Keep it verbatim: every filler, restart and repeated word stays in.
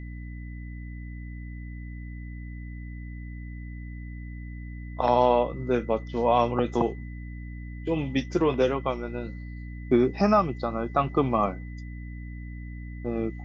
아, 네, 맞죠. 아무래도 좀 밑으로 내려가면은 그 해남 있잖아요. 땅끝마을. 네,